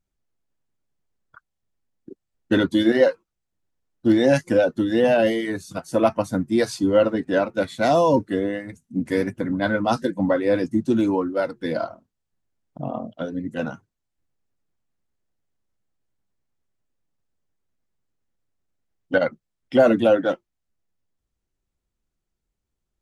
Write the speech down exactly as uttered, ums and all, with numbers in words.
Pero tu idea, tu idea es que, tu idea es hacer las pasantías y ver de quedarte allá o que querés terminar el máster, convalidar el título y volverte a, a, a Dominicana. Claro, claro, claro, claro.